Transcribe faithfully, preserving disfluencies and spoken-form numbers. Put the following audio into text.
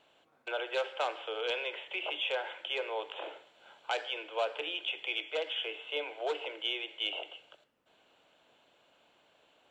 На радиостанцию эн икс тысяча Кенвуд один, два, три, четыре, пять, шесть, семь, восемь, девять, десять.